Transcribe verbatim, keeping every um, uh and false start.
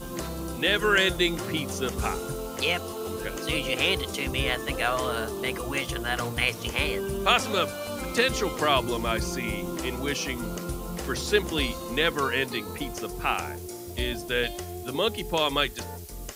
Never-ending pizza pie. Yep. Okay. As soon as you hand it to me, I think I'll uh, make a wish on that old nasty hand. Possum, a potential problem I see in wishing for simply never-ending pizza pie is that the monkey paw might just